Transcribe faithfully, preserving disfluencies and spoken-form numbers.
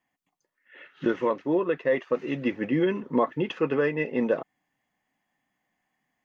De verantwoordelijkheid van individuen mag niet verdwijnen in de